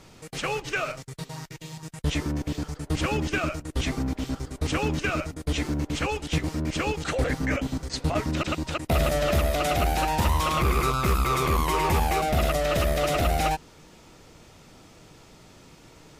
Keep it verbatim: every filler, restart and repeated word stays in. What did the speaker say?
狂気だ狂気だ狂気だ狂気狂気これがスパルタだった